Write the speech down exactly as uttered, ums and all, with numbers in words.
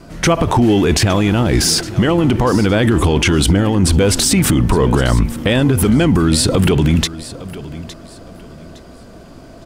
Tropicool Italian Ice, Maryland Department of Agriculture is Maryland's best seafood program, and the members of W T.